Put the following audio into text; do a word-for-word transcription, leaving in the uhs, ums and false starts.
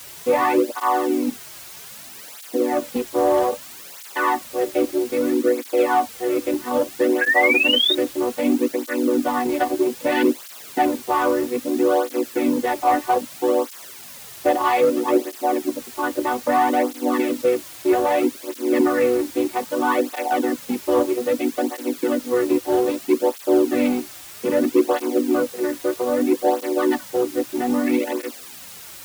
Yeah, um, you know, people ask what they can do and bring chaos so they can help bring like all the kind of traditional things. We can bring lasagna, we can send flowers, we can do all of these things that are helpful. But I, I just wanted people to talk about Brad. I wanted to feel like his memory was being kept alive by other people, because I think sometimes we feel like we're the only people holding, you know, the people in his most inner circle are the only one that holds this memory, and it's